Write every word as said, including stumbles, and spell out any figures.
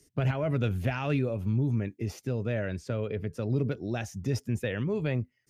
But however, the value of movement is still there. And so if it's a little bit less distance that you're moving,